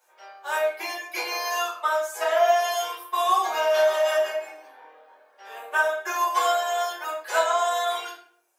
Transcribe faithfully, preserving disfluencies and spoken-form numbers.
I can give myself away, and I'm the one who comes.